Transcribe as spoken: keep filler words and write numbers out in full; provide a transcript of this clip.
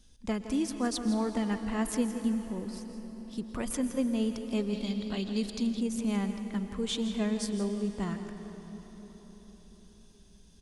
That this was more than a passing impulse, he presently made evident by lifting his hand and pushing her slowly back.